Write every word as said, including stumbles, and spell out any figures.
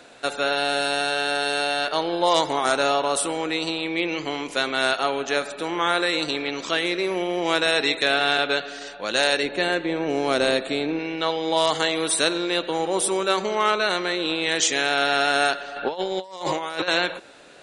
أفاء الله على رسوله منهم فما أوجفتم عليه من خيل ولا ركاب ولا ركاب ولكن الله يسلط رسله على من يشاء والله على كل